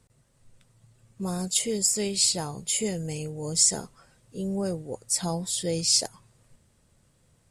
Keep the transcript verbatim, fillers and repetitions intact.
麻雀虽小，却没我小，因为我操虽小。